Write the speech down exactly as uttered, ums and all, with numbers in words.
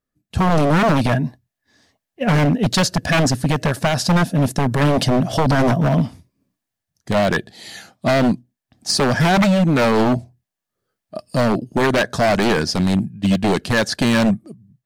totally normal again. Um, it just depends if we get there fast enough and if their brain can hold on that long. Got it. Um, so how do you know uh, where that clot is? I mean, do you do a CAT scan